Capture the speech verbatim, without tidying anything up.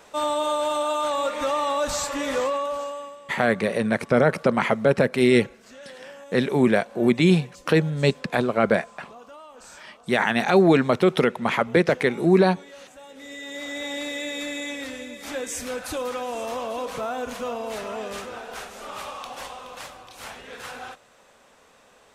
حاجة انك تركت محبتك ايه الاولى، ودي قمة الغباء. يعني اول ما تترك محبتك الاولى